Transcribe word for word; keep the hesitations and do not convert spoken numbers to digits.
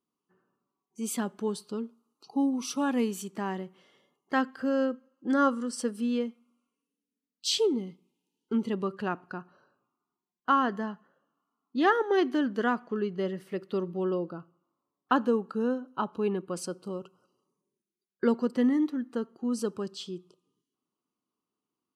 zise Apostol cu o ușoară ezitare. Dacă n-a vrut să vie... Cine? Întrebă Clapca. A, da, ia mai dă-l dracului de reflector Bologa, adăugă apoi nepăsător. Locotenentul tăcu zăpăcit.